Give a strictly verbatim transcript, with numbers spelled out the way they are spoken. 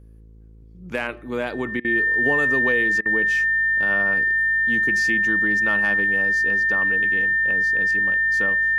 that that would be one of the ways in which uh, you could see Drew Brees not having as as dominant a game as as he might. So